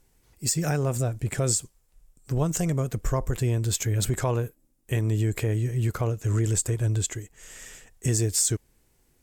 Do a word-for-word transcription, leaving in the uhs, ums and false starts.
You see, I love that, because the one thing about the property industry, as we call it in the U K, you, you call it the real estate industry, is it's super.